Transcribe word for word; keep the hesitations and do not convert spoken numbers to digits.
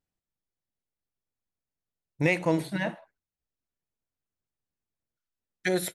Ne konusu ne? Şöyle